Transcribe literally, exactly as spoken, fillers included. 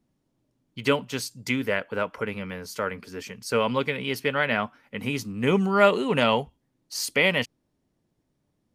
You don't just do that without putting him in a starting position. So I'm looking at E S P N right now, and he's numero uno Spanish